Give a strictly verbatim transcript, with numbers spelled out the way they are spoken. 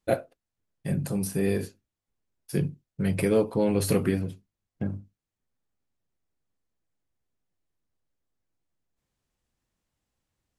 Ah, Entonces, sí, me quedo con los tropiezos. Ah,